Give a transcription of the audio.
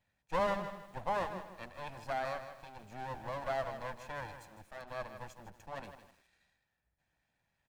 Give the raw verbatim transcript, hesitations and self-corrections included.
Jehoram and Ahaziah, king of Judah, rode out on their chariots, and we find that in verse number twenty.